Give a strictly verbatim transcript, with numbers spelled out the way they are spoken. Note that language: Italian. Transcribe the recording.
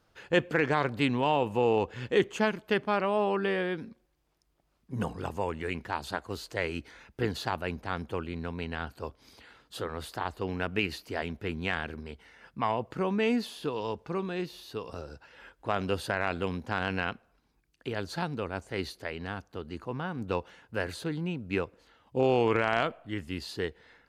e pregar di nuovo, e certe parole... Non la voglio in casa costei, pensava intanto l'innominato. Sono stato una bestia a impegnarmi, ma ho promesso, ho promesso, eh, quando sarà lontana. E alzando la testa in atto di comando verso il nibbio, ora, gli disse,